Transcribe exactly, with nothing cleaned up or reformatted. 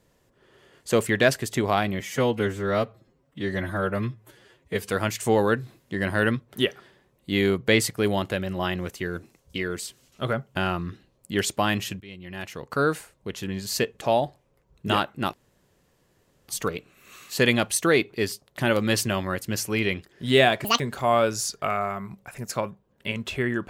So if your desk is too high and your shoulders are up, you're going to hurt them. If they're hunched forward, you're going to hurt them. Yeah. You basically want them in line with your ears. Okay. Um, your spine should be in your natural curve, which means sit tall, not yeah. not straight. Sitting up straight is kind of a misnomer. It's misleading. Yeah, because it can cause, um, I think it's called anterior